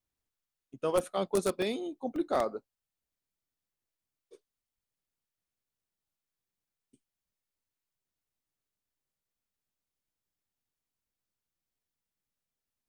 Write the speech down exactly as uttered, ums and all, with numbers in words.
Então vai ficar uma coisa bem complicada.